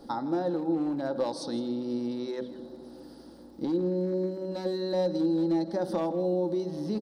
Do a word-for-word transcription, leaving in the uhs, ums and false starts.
يعملون بصير إن الذين كفروا بالذكر